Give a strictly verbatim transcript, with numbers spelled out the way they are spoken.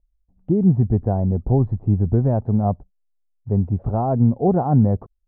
Geben Sie bitte eine positive Bewertung ab. Wenn Sie Fragen oder Anmerkungen